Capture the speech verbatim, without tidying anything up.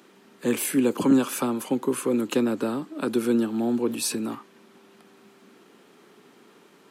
Elle fut la première femme francophone au Canada à devenir membre du Sénat.